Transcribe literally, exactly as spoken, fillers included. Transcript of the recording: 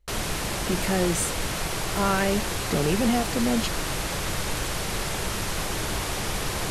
Because I don't even have to mention